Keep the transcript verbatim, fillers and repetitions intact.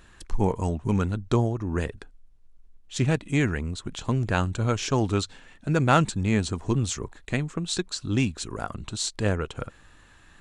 The poor old woman adored red. She had earrings which hung down to her shoulders, and the mountaineers of Hunsrück came from six leagues around to stare at her.